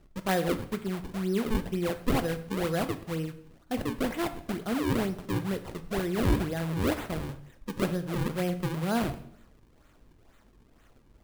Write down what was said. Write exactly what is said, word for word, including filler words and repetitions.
If I were speaking to you and to your brother theoretically, I could perhaps be unwilling to admit superiority on your side because of your rank in life.